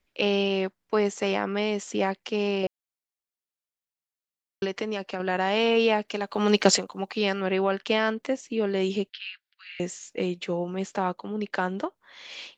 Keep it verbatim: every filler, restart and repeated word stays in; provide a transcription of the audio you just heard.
eh, pues ella me decía que le tenía que hablar a ella, que la comunicación como que ya no era igual que antes y yo le dije que pues eh, yo me estaba comunicando